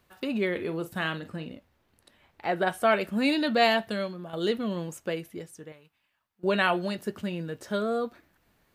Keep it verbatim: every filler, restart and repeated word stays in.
figured it was time to clean it. As I started cleaning the bathroom in my living room space yesterday, when I went to clean the tub,